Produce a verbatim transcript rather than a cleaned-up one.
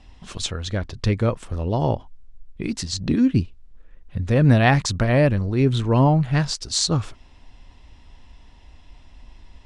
Officer's got to take up for the law. It's his duty. And them that acts bad and lives wrong has to suffer.